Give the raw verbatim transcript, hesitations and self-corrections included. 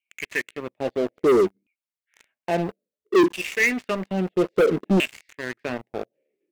particular puzzle through. And it's a shame sometimes with certain tests, for example,